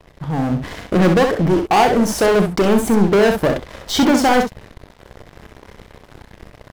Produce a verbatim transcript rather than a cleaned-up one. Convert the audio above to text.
home. In her book, The Art and Soul of Dancing Barefoot, she desires